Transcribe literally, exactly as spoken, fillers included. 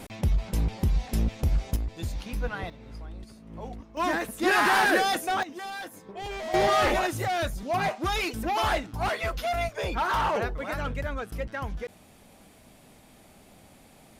Just keep an eye on these lanes. Oh, oh yes, yes, yes, not yes. Oh, yes, yes. What? Wait, what? Are you kidding me? How? What happened? Get down, get down, let's get down. Get